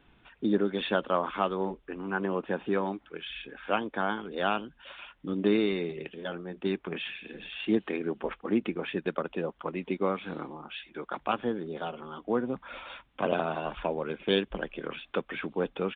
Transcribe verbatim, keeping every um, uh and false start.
y yo creo que se ha trabajado en una negociación pues franca, leal, donde realmente pues siete grupos políticos, siete partidos políticos hemos sido capaces de llegar a un acuerdo para favorecer, para que los, estos presupuestos